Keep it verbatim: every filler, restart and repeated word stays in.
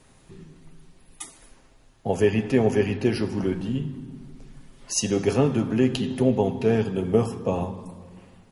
En vérité, en vérité, je vous le dis, si le grain de blé qui tombe en terre ne meurt pas,